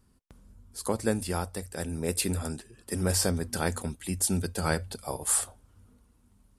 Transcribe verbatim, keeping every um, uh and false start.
Scotland Yard deckt einen Mädchenhandel, den Messer mit drei Komplizen betreibt, auf.